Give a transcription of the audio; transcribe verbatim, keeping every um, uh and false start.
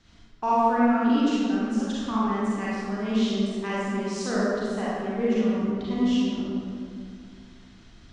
offering on each of them such comments and explanations as may serve to set the original intention